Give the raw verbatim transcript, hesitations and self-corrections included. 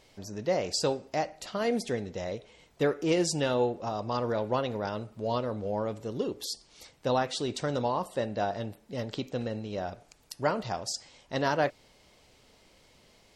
of the day. So at times during the day, there is no uh, monorail running around one or more of the loops. They'll actually turn them off and uh, and and keep them in the uh, roundhouse, and not a